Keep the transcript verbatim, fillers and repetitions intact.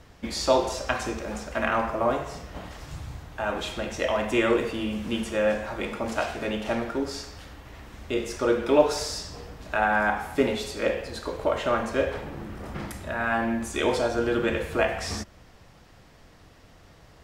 Use salts, acid and alkalis, uh, which makes it ideal if you need to have it in contact with any chemicals. It's got a gloss uh, finish to it, so it's got quite a shine to it, and it also has a little bit of flex.